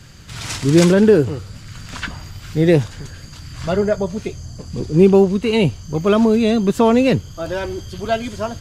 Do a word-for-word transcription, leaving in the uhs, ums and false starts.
Durian Belanda. Hmm. Ni dia. Baru nak bau putih. Ni bau putih ni. Berapa lama je besar ni kan? Ah, dalam sebulan lagi besar lah.